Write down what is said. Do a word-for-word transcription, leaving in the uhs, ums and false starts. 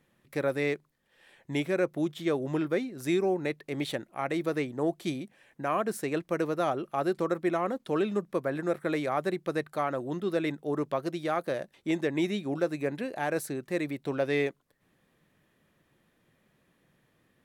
நிகர பூஜ்ஜிய உமிழ்வை zero net emission அடைவதை நோக்கி நாடு செயல்படுவதால் அது தொடர்பிலான தொழில்நுட்ப வல்லுநர்களை ஆதரிப்பதற்கான உந்துதலின் ஒரு பகுதியாக இந்த நிதி உள்ளது என்று அரசு தெரிவித்துள்ளது.